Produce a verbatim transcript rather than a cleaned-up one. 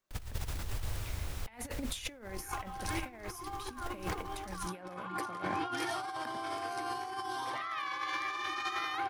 As it matures and prepares to pupate, it turns yellow in color.